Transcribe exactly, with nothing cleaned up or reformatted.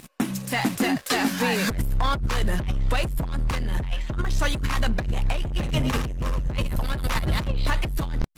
Tap, tap, tap, bitch. On glitter, waist on thinner. I'ma show you how to bag it. Eight, eight, eight, eight. Pockets on